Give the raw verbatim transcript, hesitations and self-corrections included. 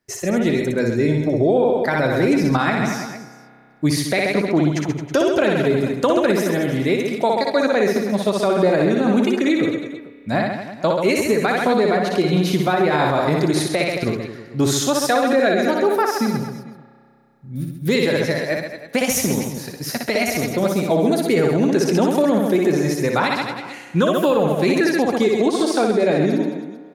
A extrema-direita brasileira empurrou cada vez mais o espectro político tão para a direita e tão para a extrema-direita que qualquer coisa parecida com o social-liberalismo é muito incrível, né? Então, esse debate foi um debate que a gente variava entre o espectro do social-liberalismo até o fascismo. Veja, é péssimo, isso é péssimo. Então, assim, algumas perguntas que não foram feitas nesse debate não foram feitas porque o social-liberalismo